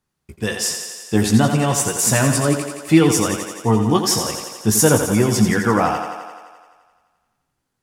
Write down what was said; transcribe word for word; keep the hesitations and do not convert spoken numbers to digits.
this. There's nothing else that sounds like, feels like, or looks like the set of wheels in your garage.